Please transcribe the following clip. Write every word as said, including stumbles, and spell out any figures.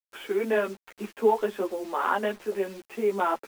schöne historische Romane zu dem Thema